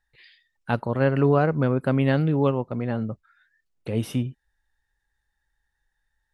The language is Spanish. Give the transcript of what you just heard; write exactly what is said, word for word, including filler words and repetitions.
A correr al lugar, me voy caminando y vuelvo caminando. Que ahí sí.